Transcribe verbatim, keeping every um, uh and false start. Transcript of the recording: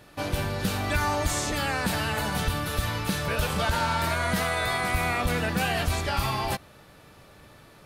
Don't shine, build a fire when the grass is gone.